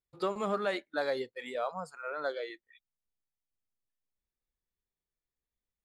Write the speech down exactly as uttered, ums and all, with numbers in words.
gustó mejor la, la galletería. Vamos a cerrar en la galletería.